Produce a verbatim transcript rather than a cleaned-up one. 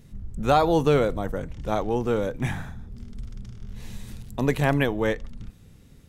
That will do it, my friend. That will do it. On the cabinet, wait.